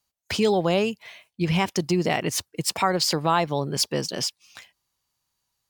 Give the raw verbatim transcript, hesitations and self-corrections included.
peel away, you have to do that. It's it's part of survival in this business.